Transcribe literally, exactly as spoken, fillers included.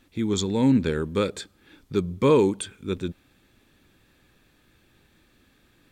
He was alone there, but the boat that the